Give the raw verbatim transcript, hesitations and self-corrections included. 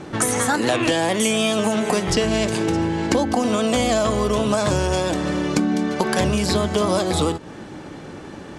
Labda hali yangu mkwete, ukunonea huruma, ukanizodoa zote.